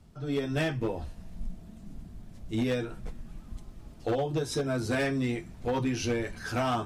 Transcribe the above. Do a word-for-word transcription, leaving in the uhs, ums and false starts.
Raduje nebo, jer ovde se na zemlji podiže hram